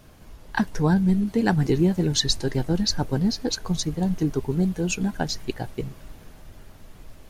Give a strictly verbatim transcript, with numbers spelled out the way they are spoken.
Actualmente, la mayoría de los historiadores japoneses consideran que el documento es una falsificación.